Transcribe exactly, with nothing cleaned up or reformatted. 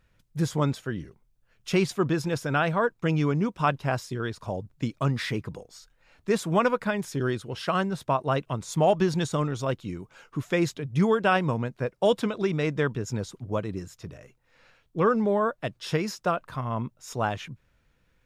This one's for you. Chase for Business and iHeart bring you a new podcast series called The Unshakables. This one-of-a-kind series will shine the spotlight on small business owners like you who faced a do-or-die moment that ultimately made their business what it is today. Learn more at chase.com slash